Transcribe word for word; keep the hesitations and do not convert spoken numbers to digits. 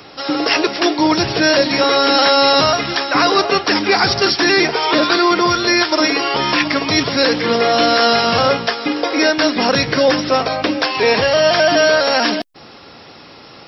نحلف ونقول الثانية تعاود نطيح في عشق جديد يا ملون واللي مريض حكمني الفكرة يا نظهري كومسة